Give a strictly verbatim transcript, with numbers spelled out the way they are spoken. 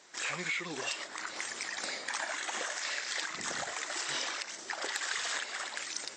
看那个石头吧。